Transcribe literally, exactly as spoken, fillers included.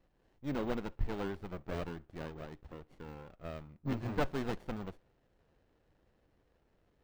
you know, one of the pillars of a broader D I Y culture. Um, mm-hmm. And definitely like some of the